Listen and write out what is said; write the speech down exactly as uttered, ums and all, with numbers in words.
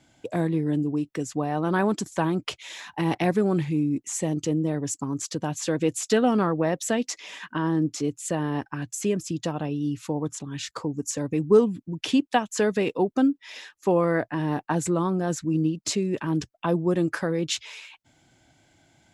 earlier in the week as well. And I want to thank uh, everyone who sent in their response to that survey. It's still on our website, and it's uh, at cmc.ie forward slash COVID survey. We'll, we'll keep that survey open for uh, as long as we need to, and I would encourage